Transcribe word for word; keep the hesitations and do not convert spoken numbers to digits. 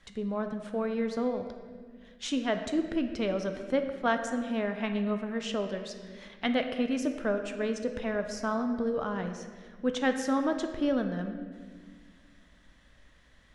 to be more than four years old. She had two pigtails of thick flaxen hair hanging over her shoulders, and at Katie's approach raised a pair of solemn blue eyes, which had so much appeal in them